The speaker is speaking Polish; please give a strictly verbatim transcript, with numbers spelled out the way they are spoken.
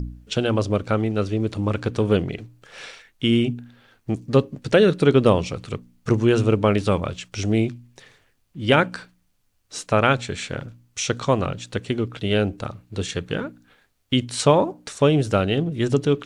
z markami, nazwijmy to marketowymi. I do, pytanie, do którego dążę, które próbuję zwerbalizować, brzmi: jak staracie się przekonać takiego klienta do siebie i co twoim zdaniem jest do tego